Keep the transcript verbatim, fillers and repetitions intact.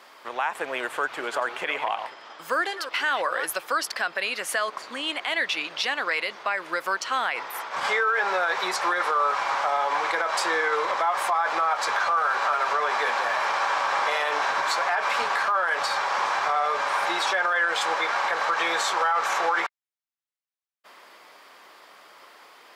We're laughingly referred to as our Kitty Hawk. Verdant Power is the first company to sell clean energy generated by river tides. Here in the East River, um, we get up to about five knots of current on a really good day. And so at peak current, uh, these generators will be, can produce around forty